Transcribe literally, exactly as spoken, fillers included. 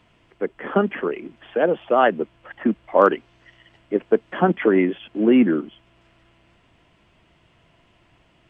the country, set aside the two parties, if the country's leaders